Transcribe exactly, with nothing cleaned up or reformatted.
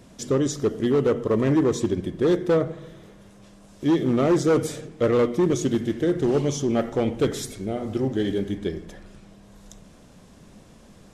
Istorijska priroda, promenljivost identiteta i najzad relativnost identiteta u odnosu na kontekst, na druge identitete.